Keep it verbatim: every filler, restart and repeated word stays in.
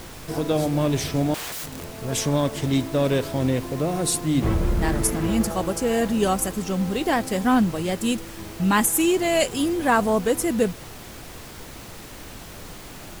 خدا مال شما و شما کلیددار خانه خدا هستید. در آستانه انتخابات ریاست جمهوری در تهران باید دید مسیر این روابط به